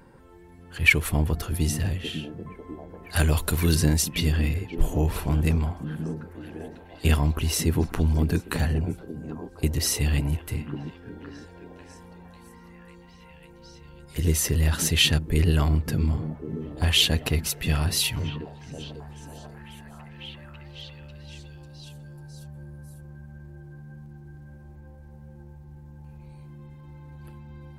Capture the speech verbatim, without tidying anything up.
réchauffant votre visage, alors que vous inspirez profondément et remplissez vos poumons de calme et de sérénité. Et laissez l'air s'échapper lentement à chaque expiration.